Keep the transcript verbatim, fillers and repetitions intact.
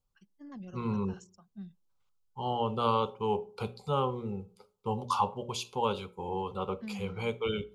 베트남 여러 번 갔다 음. 왔어. 응. 어 나도 베트남 너무 가보고 싶어 가지고 나도 응. 계획을